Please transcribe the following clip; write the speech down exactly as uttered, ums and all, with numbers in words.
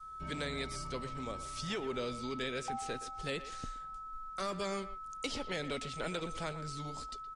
Ich bin dann jetzt, glaube ich, Nummer vier oder so, der das jetzt let's playt. Aber ich habe mir einen deutlich anderen Plan gesucht